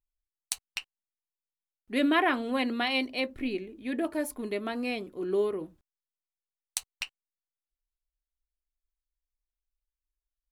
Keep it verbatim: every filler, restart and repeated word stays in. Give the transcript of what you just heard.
Dwe mar ang'wen ma en April yudo ka skunde mang'eny oloro.